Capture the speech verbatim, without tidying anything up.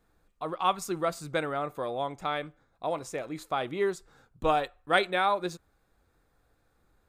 Obviously, Russ has been around for a long time. I want to say at least five years. But right now, this